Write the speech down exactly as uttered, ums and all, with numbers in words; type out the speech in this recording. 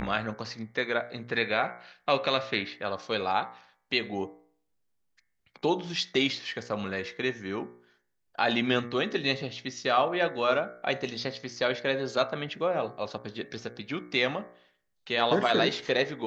mas não conseguiu integrar, entregar. Aí o que ela fez? Ela foi lá, pegou todos os textos que essa mulher escreveu, alimentou a inteligência artificial e agora a inteligência artificial escreve exatamente igual a ela. Ela só precisa pedir o tema, que ela vai lá e Perfeito. escreve igual.